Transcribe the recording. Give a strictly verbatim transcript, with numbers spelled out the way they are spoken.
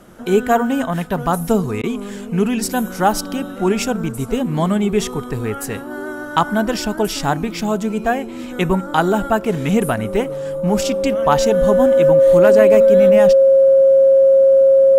এই কারণেই অনেকটা বাধ্য হয়েই নুরুল ইসলাম ট্রাস্টকে পরিসর বৃদ্ধিতে মনোনিবেশ করতে হয়েছে। আপনাদের সকল সার্বিক সহযোগিতায় এবং আল্লাহ পাকের মেহেরবানিতে মসজিদটির পাশের ভবন এবং খোলা জায়গায় কিনে নিয়ে আস